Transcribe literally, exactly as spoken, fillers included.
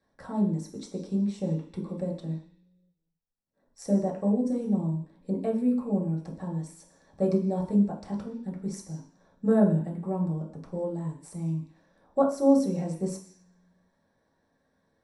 kindness which the king showed to Corvetto. So that all day long, in every corner of the palace, they did nothing but tattle and whisper, murmur and grumble at the poor lad, saying, "What sorcery has this